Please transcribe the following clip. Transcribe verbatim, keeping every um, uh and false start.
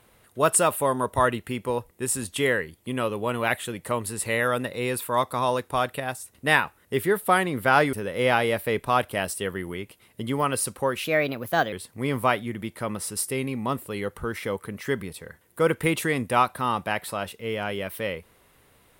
What's up, former party people? This is Jerry, you know, the one who actually combs his hair on the A is for Alcoholic podcast. Now, if you're finding value to the A I F A podcast every week, and you want to support sharing it with others, we invite you to become a sustaining monthly or per show contributor. Go to patreon.com backslash AIFA.